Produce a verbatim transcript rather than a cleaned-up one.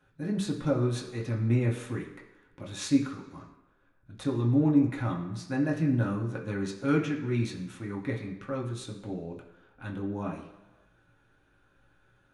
Let him suppose it a mere freak, but a secret one. Until the morning comes, then let him know that there is urgent reason for your getting Provis aboard and away.